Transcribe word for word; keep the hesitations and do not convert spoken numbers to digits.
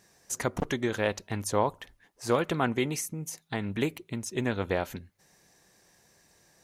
das kaputte Gerät entsorgt, sollte man wenigstens einen Blick ins Innere werfen.